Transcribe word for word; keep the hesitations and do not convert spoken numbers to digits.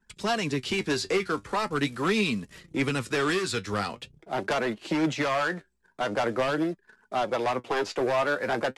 planning to keep his acre property green, even if there is a drought. I've got a huge yard, I've got a garden, I've got a lot of plants to water, and I've got